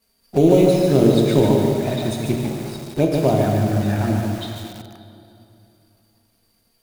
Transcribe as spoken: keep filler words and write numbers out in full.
Always throws chalk at his pupils. That's why I'm never around.